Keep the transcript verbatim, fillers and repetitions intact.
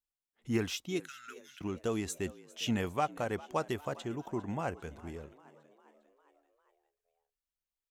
El știe că în lăuntrul tău este cineva care poate face lucruri mari pentru el.